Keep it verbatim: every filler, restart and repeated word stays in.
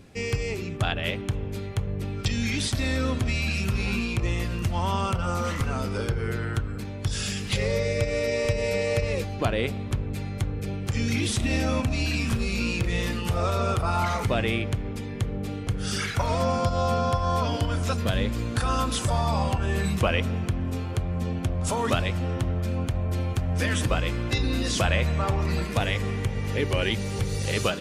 Pare. Do you still believe in one another? Hey, buddy. Do you still believe in love, buddy? Oh, if the buddy comes falling, buddy. For buddy. There's buddy. Buddy. Buddy. Hey, buddy. Hey, buddy.